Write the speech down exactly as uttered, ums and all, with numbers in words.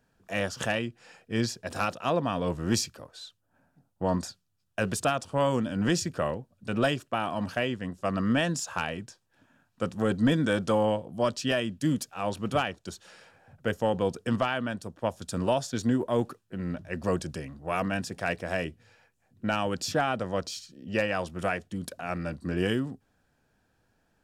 E S G is, het gaat allemaal over risico's. Want het bestaat gewoon een risico. De leefbare omgeving van de mensheid, dat wordt minder door wat jij doet als bedrijf. Dus bijvoorbeeld environmental profit and loss is nu ook een, een grote ding. Waar mensen kijken, hey, nou het schade wat jij als bedrijf doet aan het milieu,